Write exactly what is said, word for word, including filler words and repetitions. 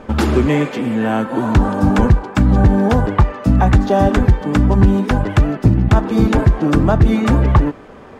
Go make it like oh, oh, I try to do for me, happy, happy.